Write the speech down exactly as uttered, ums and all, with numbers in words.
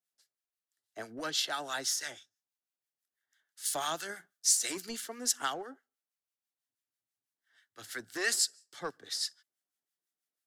And what shall I say? Father, save me from this hour? But for this purpose,